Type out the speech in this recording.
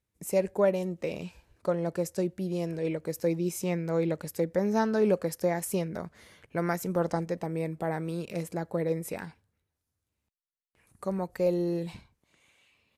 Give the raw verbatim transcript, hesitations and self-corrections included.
ser coherente con lo que estoy pidiendo y lo que estoy diciendo y lo que estoy pensando y lo que estoy haciendo. Lo más importante también para mí es la coherencia. Como que el,